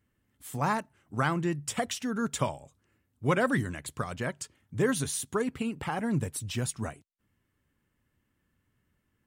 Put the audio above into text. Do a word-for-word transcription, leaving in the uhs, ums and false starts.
Flat, rounded, textured, or tall, whatever your next project, there's a spray paint pattern that's just right.